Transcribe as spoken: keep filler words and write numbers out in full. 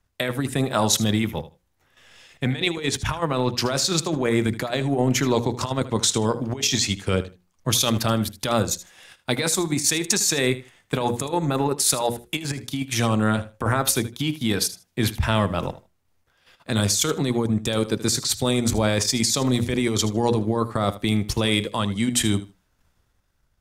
everything else medieval. In many ways, Power Metal dresses the way the guy who owns your local comic book store wishes he could, or sometimes does. I guess it would be safe to say that although metal itself is a geek genre, perhaps the geekiest is power metal. And I certainly wouldn't doubt that this explains why I see so many videos of World of Warcraft being played on YouTube.